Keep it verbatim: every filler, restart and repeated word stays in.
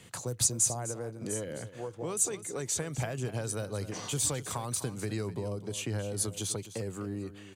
clips inside of it. And yeah. It's, it's worthwhile. Well, it's like like Sam Paget has that like just like constant video blog that she has of just like every